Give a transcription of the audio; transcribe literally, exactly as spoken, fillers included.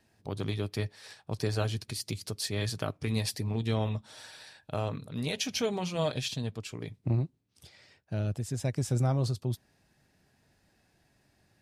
podeliť o tie, o tie zážitky z týchto ciest a priniesť tým ľuďom um, niečo, čo možno ešte nepočuli. Uh-huh. Uh, ty si sa, keď sa známil so spolu